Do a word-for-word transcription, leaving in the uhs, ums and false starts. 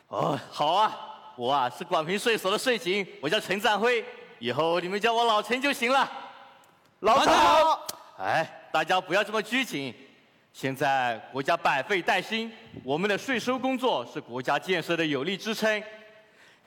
哦，好啊，我啊是广平税所的税警，我叫陈占辉，以后你们叫我老陈就行了。老陈好。哎，大家不要这么拘谨。现在国家百废待兴，我们的税收工作是国家建设的有力支撑。